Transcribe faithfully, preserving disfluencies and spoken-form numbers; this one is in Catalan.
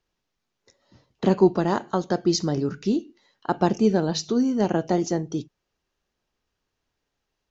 Recuperà el tapís mallorquí a partir de l'estudi de retalls antics.